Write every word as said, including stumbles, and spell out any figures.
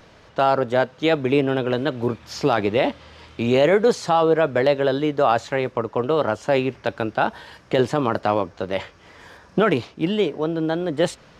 ಹತ್ತಾರು ಜಾತಿಯ ಬಿಳಿ ನೊಣಗಳನ್ನು ಗುರುತಿಸಲಾಗಿದೆ. ಎರಡು ಸಾವಿರ ಬೆಳೆಗಳಲ್ಲಿ ಇದು ಆಶ್ರಯ ಪಡ್ಕೊಂಡು ರಸ ಇರ್ತಕ್ಕಂಥ ಕೆಲಸ ಮಾಡ್ತಾ ಹೋಗ್ತದೆ. ನೋಡಿ ಇಲ್ಲಿ ಒಂದು ನನ್ನ ಜಸ್ಟ್